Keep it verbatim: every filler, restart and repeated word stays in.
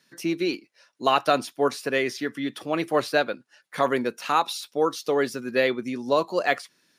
T V. Locked On Sports Today is here for you twenty-four seven, covering the top sports stories of the day with the local experts